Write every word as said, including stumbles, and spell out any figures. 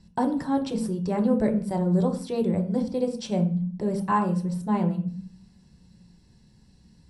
Unconsciously, Daniel Burton sat a little straighter and lifted his chin, though his eyes were smiling.